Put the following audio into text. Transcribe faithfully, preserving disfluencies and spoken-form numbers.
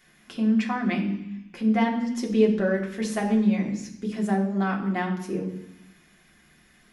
King Charming, condemned to be a bird for seven years, because I will not renounce you.